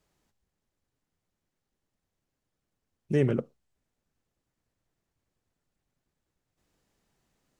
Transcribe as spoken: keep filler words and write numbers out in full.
Dímelo.